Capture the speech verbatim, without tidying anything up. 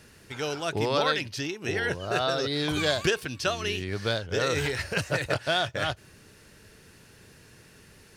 Go lucky what morning a, team here. Well, you bet. Biff and Tony. You bet.